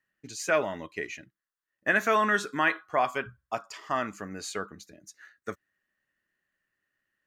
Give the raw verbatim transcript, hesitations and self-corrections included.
to sell on location. N F L owners might profit a ton from this circumstance. The